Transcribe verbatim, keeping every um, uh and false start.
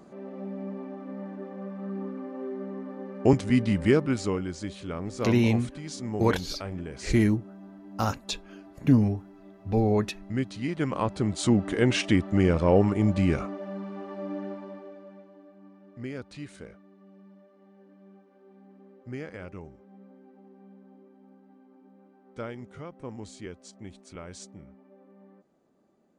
Und wie die Wirbelsäule sich langsam Glyn auf diesen Moment einlässt. At nu bod. Mit jedem Atemzug entsteht mehr Raum in dir. Mehr Tiefe. Mehr Erdung. Dein Körper muss jetzt nichts leisten.